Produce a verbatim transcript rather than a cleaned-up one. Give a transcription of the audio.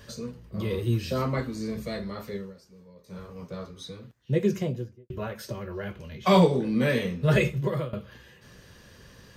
Um, yeah, he's Shawn Michaels is in fact my favorite wrestler of all time, one thousand percent. Niggas can't just get Black Star to rap on that shit. Oh man, like bro.